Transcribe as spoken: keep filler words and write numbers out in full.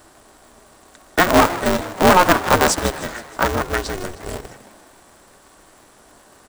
And all, all other, other speakers are not mentioned in the